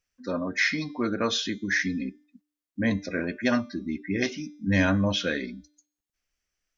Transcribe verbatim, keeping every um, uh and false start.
presentano cinque grossi cuscinetti, mentre le piante dei piedi ne hanno sei.